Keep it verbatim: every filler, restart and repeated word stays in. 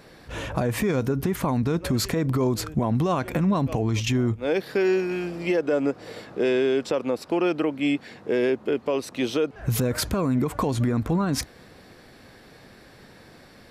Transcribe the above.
I fear that they found their two scapegoats, one black and one Polish Jew. The expelling of Kozbi and Polański